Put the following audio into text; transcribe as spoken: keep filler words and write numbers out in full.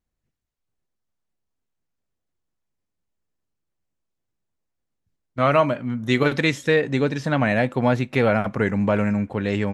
No, no, me- me- digo triste, digo triste en la manera de cómo así que van a prohibir un balón en un colegio,